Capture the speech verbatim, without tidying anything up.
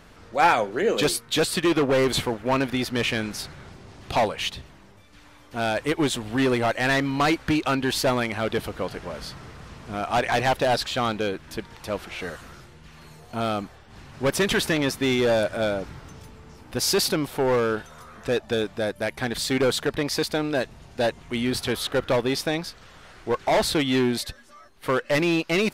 Wow, really? Just just to do the waves for one of these missions, polished. Uh, it was really hard, and I might be underselling how difficult it was. Uh, I'd, I'd have to ask Sean to, to tell for sure. Um, what's interesting is the uh, uh, the system for the, the that that kind of pseudo scripting system that that we use to script all these things were also used for any any